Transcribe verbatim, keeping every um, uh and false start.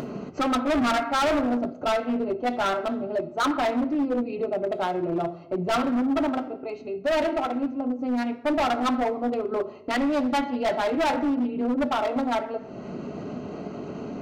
So മക്കളെ മറക്കാതെ നിങ്ങൾ സബ്സ്ക്രൈബ് ചെയ്ത് വെക്കുക. കാരണം നിങ്ങൾ എക്സാം കഴിഞ്ഞിട്ട് ഈ ഒരു വീഡിയോ കണ്ടിട്ട് കാര്യമില്ലല്ലോ. എക്സാമിന് മുമ്പ് നമ്മുടെ പ്രിപ്പറേഷൻ ഇതുവരെ തുടങ്ങിയിട്ടില്ല എന്ന് വെച്ചാൽ ഞാൻ ഇപ്പം തുടങ്ങാൻ പോകുന്നതേ ഉള്ളൂ. ഞാനിനി എന്താ ചെയ്യുക, ധൈര്യമായിട്ട് ഈ വീഡിയോയിൽ പറയുന്ന കാര്യങ്ങൾ